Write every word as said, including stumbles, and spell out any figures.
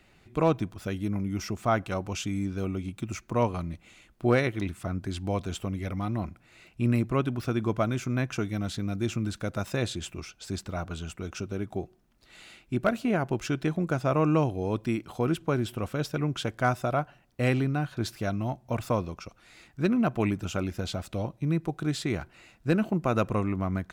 Οι πρώτοι που θα γίνουν Ιουσουφάκια όπως οι ιδεολογικοί τους πρόγονοι που έγλυφαν τις μπότες των Γερμανών. Είναι οι πρώτοι που θα την κοπανίσουν έξω για να συναντήσουν τις καταθέσεις τους στις τράπεζες του εξωτερικού. Υπάρχει η άποψη ότι έχουν καθαρό λόγο, ότι χωρίς περιστροφές θέλουν ξεκάθαρα Έλληνα, χριστιανό, ορθόδοξο. Δεν είναι απολύτως αληθές αυτό, είναι υποκρισία. Δεν έχουν πάντα πρόβλημα με